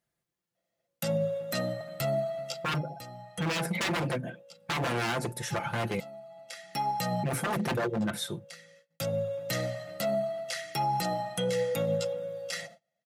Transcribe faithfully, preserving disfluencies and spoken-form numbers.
أنا في حاجة أنت طبعا عايزك تشرحها لي. مفهوم التداول نفسه